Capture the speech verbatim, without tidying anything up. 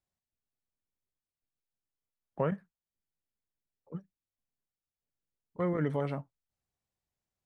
Ouais, ouais, ouais, ouais, le vrai genre.